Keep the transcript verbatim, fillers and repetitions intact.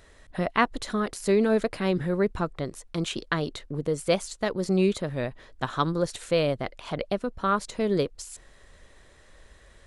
Her appetite soon overcame her repugnance, and she ate, with a zest that was new to her, the humblest fare that had ever passed her lips.